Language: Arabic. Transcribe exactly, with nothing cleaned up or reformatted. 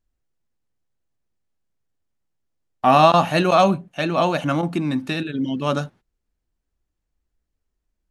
اه حلو قوي، حلو قوي، احنا ممكن ننتقل للموضوع ده.